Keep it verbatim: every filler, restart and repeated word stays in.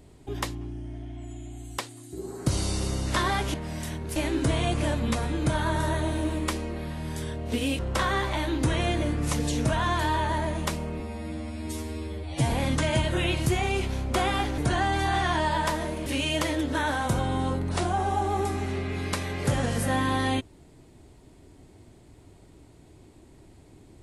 I can't make up my mind. Be I am willing to try. And every day that I feeling my hope, oh, 'cause I